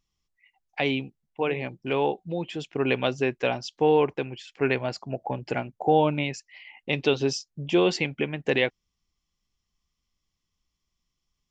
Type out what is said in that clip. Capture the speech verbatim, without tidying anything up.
Hay, por ejemplo, muchos problemas de transporte, muchos problemas como con trancones. Entonces, yo sí implementaría